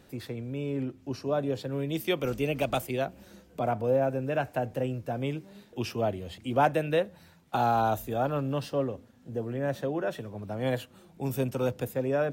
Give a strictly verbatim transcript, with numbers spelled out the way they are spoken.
dieciséis mil usuarios en un inicio, pero tiene capacidad para poder atender hasta treinta mil usuarios. Y va a atender a ciudadanos no solo de Molina de Segura, sino como también es un centro de especialidades.